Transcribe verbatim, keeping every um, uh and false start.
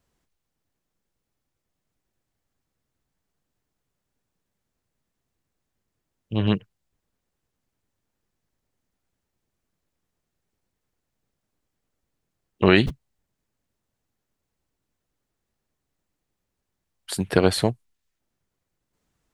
Mhm. Oui, c'est intéressant.